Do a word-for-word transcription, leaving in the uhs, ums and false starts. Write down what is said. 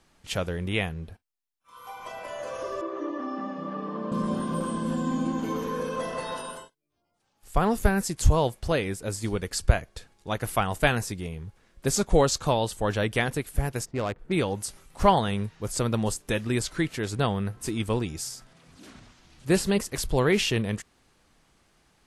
each other in the end. Final Fantasy twelve plays as you would expect, like a Final Fantasy game. This of course calls for gigantic fantasy-like fields, crawling with some of the most deadliest creatures known to Ivalice. This makes exploration and